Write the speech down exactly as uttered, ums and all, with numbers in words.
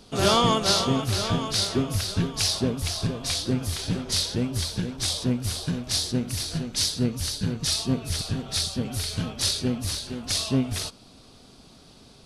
Sing, sing, sing, sing, sing, sing, sing, sing.